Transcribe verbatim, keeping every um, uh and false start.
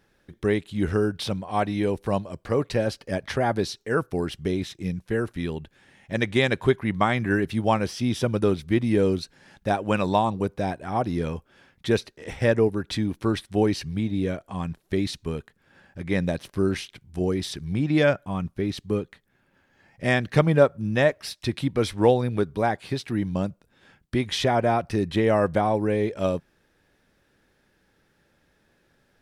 Break, you heard some audio from a protest at Travis Air Force Base in Fairfield. And again, a quick reminder, if you want to see some of those videos that went along with that audio, just head over to First Voice Media on Facebook. Again, that's First Voice Media on Facebook. And coming up next to keep us rolling with Black History Month, big shout out to J R Valray of